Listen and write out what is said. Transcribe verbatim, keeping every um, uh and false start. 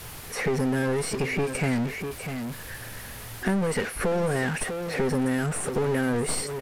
through the nose if you can, and let it fall out through the mouth or nose.